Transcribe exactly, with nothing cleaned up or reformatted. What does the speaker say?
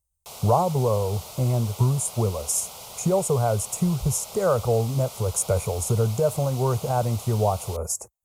Rob Lowe and Bruce Willis. She also has two hysterical Netflix specials that are definitely worth adding to your watch list.